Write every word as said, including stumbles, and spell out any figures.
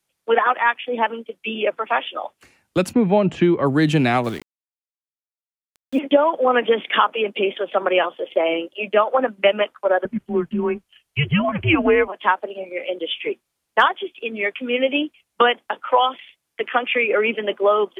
without actually having to be a professional. Let's move on to originality. You don't want to just copy and paste what somebody else is saying. You don't want to mimic what other people are doing. You do want to be aware of what's happening in your industry, not just in your community, but across the country or even the globe,